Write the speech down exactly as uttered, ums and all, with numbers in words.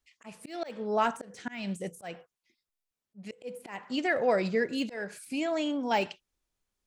I feel like lots of times it's like, it's that either or. You're either feeling like